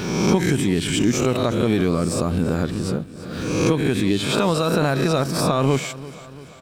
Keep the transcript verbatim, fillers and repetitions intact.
Çok kötü geçmişti. üç dört dakika veriyorlardı sahnede herkese. Çok kötü geçmişti ama zaten herkes artık sarhoş.